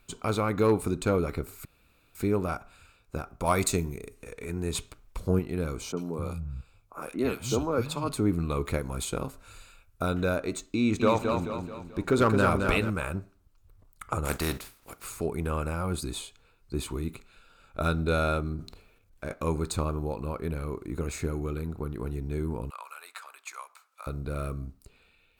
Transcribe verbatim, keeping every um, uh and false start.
as I go for the toes, I can f- feel that that biting in this point, you know, somewhere. I, you know, somewhere it's hard to even locate myself, and uh, it's eased, eased off, off, off, off because I'm now a bin man, and I did like forty-nine hours this this week, and um, overtime and whatnot. You know, you got to show willing when you when you're new on, on any kind of job, and um,